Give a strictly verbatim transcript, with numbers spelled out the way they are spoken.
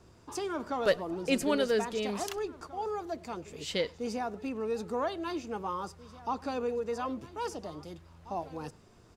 But it's one of those games. Every corner of the country. Shit. This is how the people of this great nation of ours are coping with this unprecedented hot weather.